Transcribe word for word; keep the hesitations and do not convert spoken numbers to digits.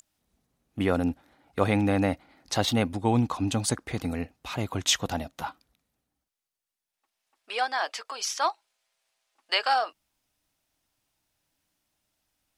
미연은 여행 내내 자신의 무거운 검정색 패딩을 팔에 걸치고 다녔다. 미연아, 듣고 있어? 내가...